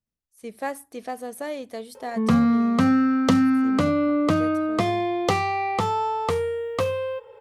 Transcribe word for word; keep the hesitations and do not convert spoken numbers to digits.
C'est face tu es face à ça et tu as juste à attendre et c'est bon, quoi. Peut-être, heu